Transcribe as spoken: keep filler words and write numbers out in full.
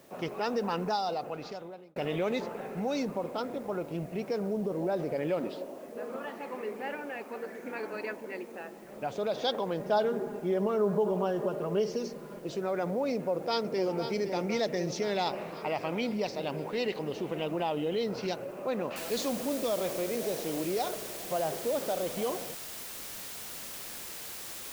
que están demandadas la Policía Rural en Canelones, muy importante por lo que implica el mundo rural de Canelones. ¿Las obras ya comenzaron? ¿Cuándo se estima que podrían finalizar? Las obras ya comenzaron y demoran un poco más de cuatro meses. Es una obra muy importante donde tiene también atención a, la, a las familias, a las mujeres cuando sufren alguna violencia. Bueno, es un punto de referencia de seguridad para toda esta región.